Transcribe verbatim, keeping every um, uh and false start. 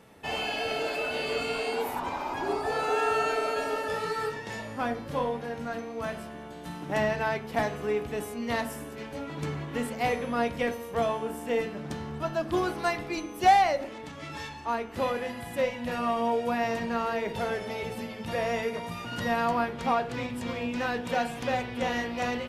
I'm cold and I'm wet, and I can't leave this nest. This egg might get frozen, but the goose might be dead. I couldn't say no when I heard Maisie beg. Now I'm caught between a dust speck and an